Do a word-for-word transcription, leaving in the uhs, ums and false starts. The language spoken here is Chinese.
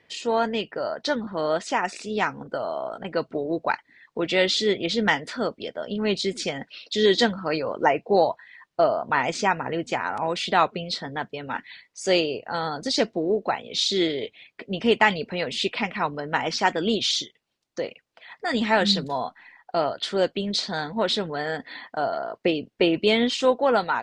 说那个郑和下西洋的那个博物馆，我觉得是也是蛮特别的，因为之前就是郑和有来过呃马来西亚马六甲，然后去到槟城那边嘛，所以嗯、呃、这些博物馆也是你可以带你朋友去看看我们马来西亚的历史。对，那你还有什么、嗯、呃除了槟城或者是我们呃北北边说过了嘛，